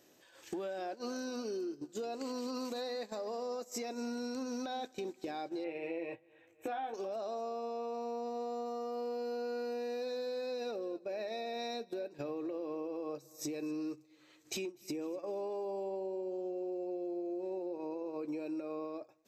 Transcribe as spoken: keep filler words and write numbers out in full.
vườn duân bê hậu xiên na thìm chạp nhẹ sang ô bé duân hậu lô xiên thìm siêu ô nhuận ô